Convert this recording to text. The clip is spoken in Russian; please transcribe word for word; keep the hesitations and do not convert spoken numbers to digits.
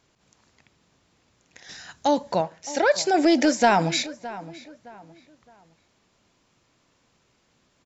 okko, срочно выйду замуж.